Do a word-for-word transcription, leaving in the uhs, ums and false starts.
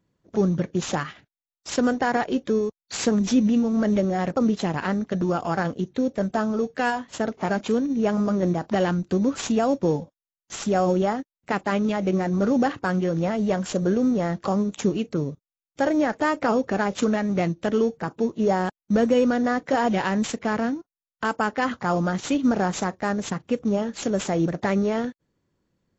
pun berpisah. Sementara itu, Seng Ji bingung mendengar pembicaraan kedua orang itu tentang luka serta racun yang mengendap dalam tubuh Xiao Po. Xiao Ya, katanya dengan merubah panggilnya yang sebelumnya Kong Chu itu. Ternyata kau keracunan dan terluka Pu Ya, bagaimana keadaan sekarang? Apakah kau masih merasakan sakitnya? Selesai bertanya,